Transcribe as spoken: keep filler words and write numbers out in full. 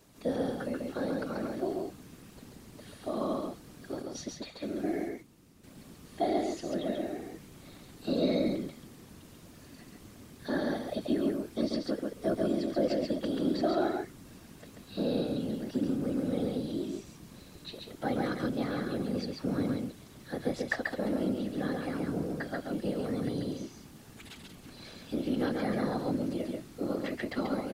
The Grapevine Carnival, the Fall of September Fest, or whatever. And uh, if you visit what these places the games are, and you can win amenities by knocking down enemies with one. Uh, that's a cup throwing. If you knock down one cup, you get one of these. And if you knock down all of them, you get a little trick or toy.